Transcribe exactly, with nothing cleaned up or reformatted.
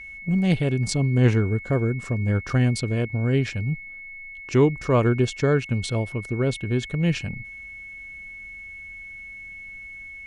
When they had in some measure recovered from their trance of admiration, Job Trotter discharged himself of the rest of his commission.